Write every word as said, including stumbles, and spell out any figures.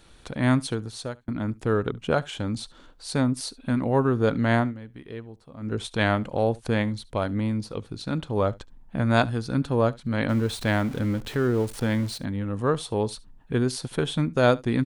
to answer the second and third objections, since, in order that man may be able to understand all things by means of his intellect, and that his intellect may understand immaterial things and universals, it is sufficient that the